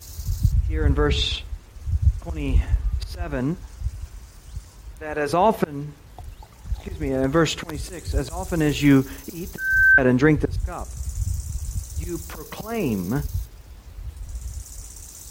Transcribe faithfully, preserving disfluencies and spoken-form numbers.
here in verse twenty-seven, that as often, excuse me, in verse twenty-six, as often as you eat this bread and drink this cup, you proclaim